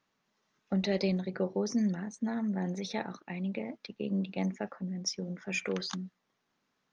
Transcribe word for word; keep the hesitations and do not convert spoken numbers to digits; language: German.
Unter den rigorosen Maßnahmen waren sicher auch einige, die gegen die Genfer Konvention verstoßen.